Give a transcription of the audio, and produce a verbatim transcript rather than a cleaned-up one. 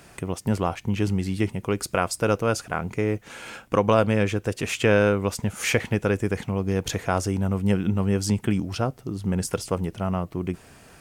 Je vlastně zvláštní, že zmizí těch několik zpráv z té datové schránky. Problém je, že teď ještě vlastně všechny tady ty technologie přecházejí na nově, nově vzniklý úřad z ministerstva vnitra na tu